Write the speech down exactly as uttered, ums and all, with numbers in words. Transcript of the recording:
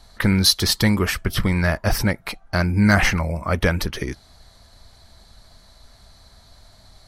Americans distinguish between their ethnic and national identities.